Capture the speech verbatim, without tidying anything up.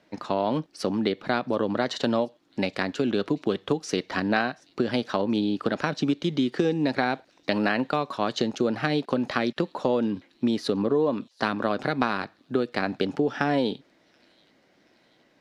ของสมเด็จพระบรมราชชนกในการช่วยเหลือผู้ป่วยทุกสถานะเพื่อให้เขามีคุณภาพชีวิตที่ดีขึ้นนะครับดังนั้นก็ขอเชิญชวนให้คนไทยทุกคนมีส่วนร่วมตามรอยพระบาทโดยการเป็นผู้ให้